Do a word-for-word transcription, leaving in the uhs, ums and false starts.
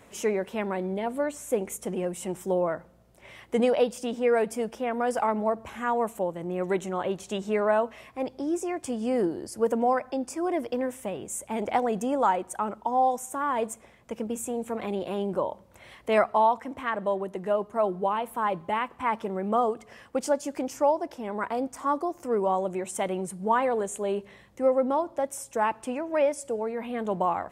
Make sure your camera never sinks to the ocean floor. The new H D Hero two cameras are more powerful than the original H D Hero and easier to use, with a more intuitive interface and L E D lights on all sides that can be seen from any angle. They are all compatible with the GoPro Wi-Fi backpack and remote, which lets you control the camera and toggle through all of your settings wirelessly through a remote that's strapped to your wrist or your handlebar.